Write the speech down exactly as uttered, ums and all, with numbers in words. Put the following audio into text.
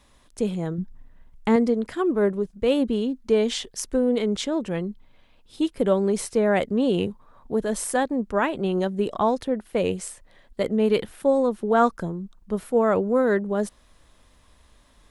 to him, and encumbered with baby, dish, spoon, and children, he could only stare at me with a sudden brightening of the altered face that made it full of welcome before a word was